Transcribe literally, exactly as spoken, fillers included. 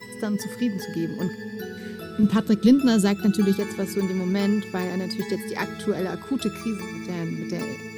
dann zufrieden zu geben. Und Patrick Lindner sagt natürlich jetzt was so in dem Moment, weil er natürlich jetzt die aktuelle akute Krise mit der, mit der